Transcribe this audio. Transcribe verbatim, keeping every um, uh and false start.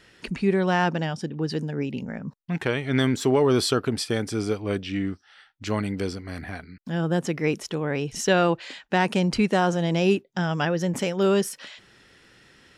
computer lab, and I also was in the reading room. Okay. And then, so what were the circumstances that led you joining Visit Manhattan? Oh, that's a great story. So back in two thousand eight, um, I was in Saint Louis.